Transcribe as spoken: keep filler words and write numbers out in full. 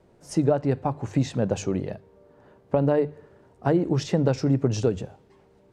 si gati e pa kufishme dashurie. Prandaj, ai ushqen dashuri për çdo gjë.